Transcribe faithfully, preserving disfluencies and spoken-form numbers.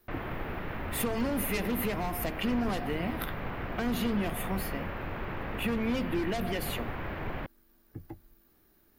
Son nom fait référence à Clément Ader, ingénieur français, pionnier de l'aviation.